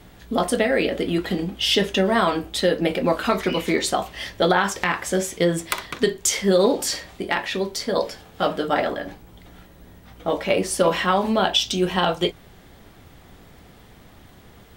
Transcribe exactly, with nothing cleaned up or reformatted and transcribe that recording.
Lots of area that you can shift around to make it more comfortable for yourself. The last axis is the tilt, the actual tilt of the violin. Okay, so how much do you have the